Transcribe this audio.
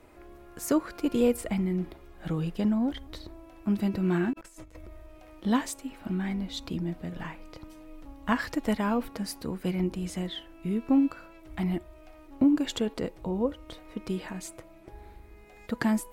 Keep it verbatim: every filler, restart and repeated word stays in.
Such dir jetzt einen ruhigen Ort und wenn du magst, lass dich von meiner Stimme begleiten. Achte darauf, dass du während dieser Übung einen ungestörten Ort für dich hast. Du kannst